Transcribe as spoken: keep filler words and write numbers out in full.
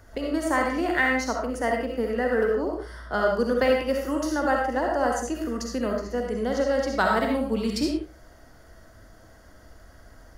shopping भी सारिली and shopping सारिकी फेरला बेलू गुनु टे फ्रुट्स नबार थिला तो आसिकी फ्रुट्स भी नौती तो दिन जगह आज बाहर मु बुली